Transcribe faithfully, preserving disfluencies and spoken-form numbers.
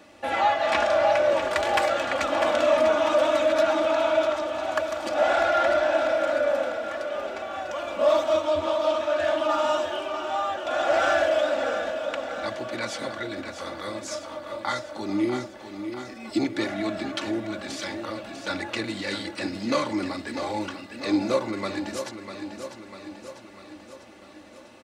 Après l'indépendance, a connu une période de trouble de cinq ans dans laquelle il y a eu énormément de morts, énormément de destructions.